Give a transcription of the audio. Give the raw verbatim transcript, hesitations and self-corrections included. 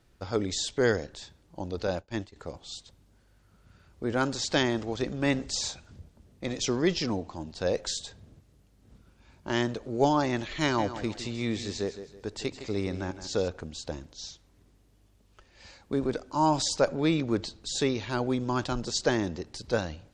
the Holy Spirit on the day of Pentecost, we'd understand what it meant in its original context and why and how Peter uses it, particularly in that circumstance. We would ask that we would see how we might understand it today.